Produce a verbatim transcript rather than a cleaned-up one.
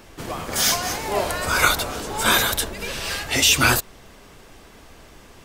فراد فراد حشمت